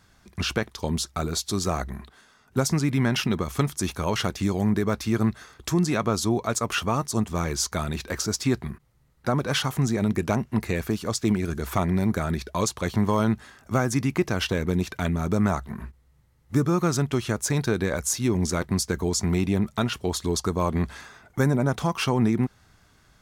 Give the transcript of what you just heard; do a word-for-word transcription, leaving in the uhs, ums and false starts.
Spektrums alles zu sagen. Lassen Sie die Menschen über fünfzig Grauschattierungen debattieren, tun Sie aber so, als ob Schwarz und Weiß gar nicht existierten. Damit erschaffen Sie einen Gedankenkäfig, aus dem Ihre Gefangenen gar nicht ausbrechen wollen, weil sie die Gitterstäbe nicht einmal bemerken. Wir Bürger sind durch Jahrzehnte der Erziehung seitens der großen Medien anspruchslos geworden. Wenn in einer Talkshow neben